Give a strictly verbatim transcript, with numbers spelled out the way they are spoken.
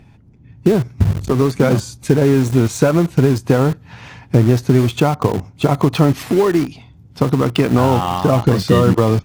Yeah. So those guys, yeah. Today is the seventh. Today's Derek. And yesterday was Jocko. Jocko turned forty. Talk about getting old. Oh, Jocko, sorry, brother.